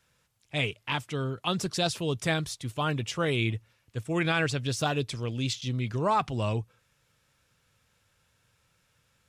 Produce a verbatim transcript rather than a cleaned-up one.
Hey, after unsuccessful attempts to find a trade, the 49ers have decided to release Jimmy Garoppolo.